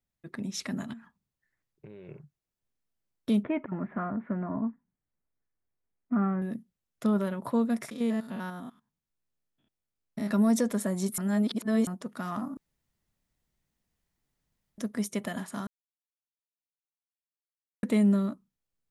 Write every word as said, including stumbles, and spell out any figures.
力にしかならん。うん。ケイトもさ、その、まあ、どうだろう、工学系だから、なんかもうちょっとさ、実は何ひどいのとか、得してたらさ、古典の